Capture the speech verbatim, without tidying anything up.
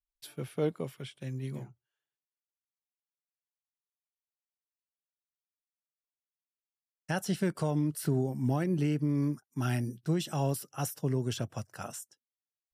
für Völkerverständigung. Ja. Herzlich willkommen zu Moin Leben, mein durchaus astrologischer Podcast.